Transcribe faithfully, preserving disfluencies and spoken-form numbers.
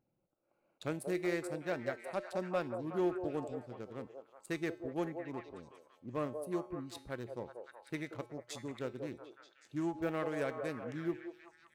전 세계에 존재한 약 사천만 의료보건종사자들은 세계보건기구를 통해 이번 씨오피 이십팔에서 세계 각국 지도자들이 기후변화로 야기된 인류